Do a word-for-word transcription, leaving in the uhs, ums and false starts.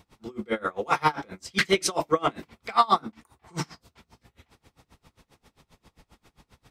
blue barrel. What happens? He takes off running. Gone.